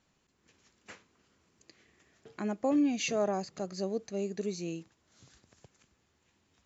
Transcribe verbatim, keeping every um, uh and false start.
а напомни еще раз как зовут твоих друзей